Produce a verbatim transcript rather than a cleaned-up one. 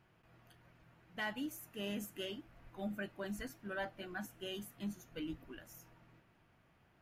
Davies, que es gay, con frecuencia explora temas gais en sus películas.